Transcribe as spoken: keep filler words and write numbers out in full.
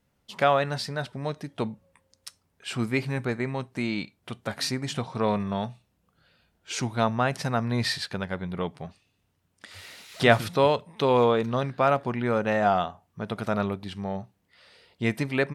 Και ο ένας είναι, ας πούμε, ότι το... σου δείχνει, παιδί μου, ότι το ταξίδι στο χρόνο σου γαμάει τις αναμνήσεις κατά κάποιον τρόπο. Και αυτό το ενώνει πάρα πολύ ωραία με τον καταναλωτισμό, γιατί βλέπουμε